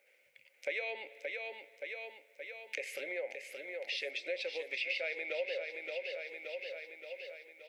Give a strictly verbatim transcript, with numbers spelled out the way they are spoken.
היום, היום, היום, היום, עשרים יום, עשרים יום, שהם שני שבועות ושישה ימים לעומר.